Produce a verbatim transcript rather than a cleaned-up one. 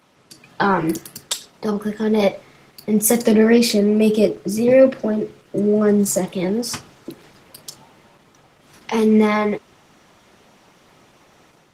um, double click on it and set the duration, make it zero point one seconds, and then